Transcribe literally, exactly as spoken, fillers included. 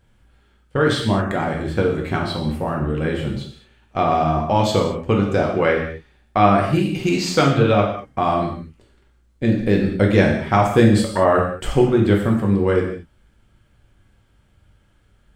Very smart guy who's head of the Council on Foreign Relations, uh, also put it that way. Uh, he, he summed it up um, in, in, again, how things are totally different from the way